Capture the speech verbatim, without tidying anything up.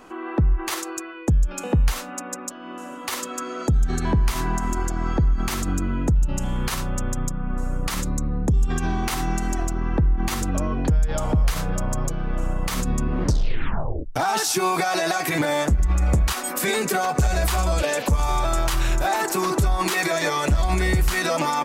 Asciuga le lacrime, fin troppe le favole qua. È tutto un bivio, io non mi fido ma